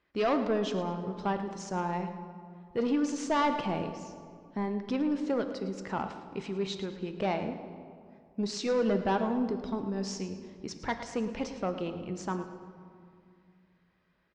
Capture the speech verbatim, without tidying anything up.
The old bourgeois replied with a sigh that he was a sad case, and giving a fillip to his cuff, if he wished to appear gay, Monsieur le Baron de Pontmercy is practising pettifogging in some